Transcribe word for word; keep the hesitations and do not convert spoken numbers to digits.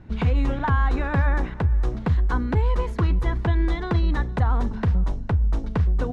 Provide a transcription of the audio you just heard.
Hey, you liar. I may be sweet, definitely not dumb. The